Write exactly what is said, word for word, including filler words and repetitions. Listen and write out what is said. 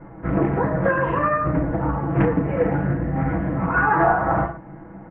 What the hell?